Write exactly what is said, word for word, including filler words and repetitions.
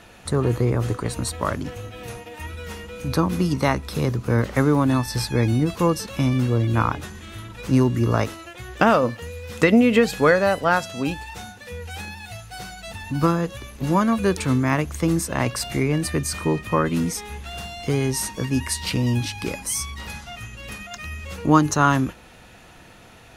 till the day of the Christmas party. Don't be that kid where everyone else is wearing new clothes and you're not. You'll be like, "Oh, didn't you just wear that last week?" But one of the traumatic things I experienced with school parties is the exchange gifts. One time,